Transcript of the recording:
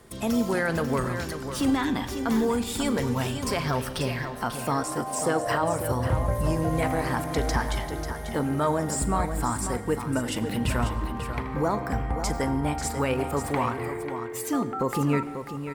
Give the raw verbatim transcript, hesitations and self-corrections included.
Anywhere in the world, Humana, a more human way to healthcare. A faucet so powerful, you never have to touch it. The Moen Smart Faucet with motion control. Welcome to the next wave of water. Still booking your...